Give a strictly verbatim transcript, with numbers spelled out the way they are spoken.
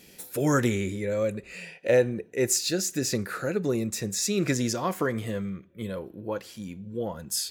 forty, you know, and and it's just this incredibly intense scene because he's offering him, you know, what he wants.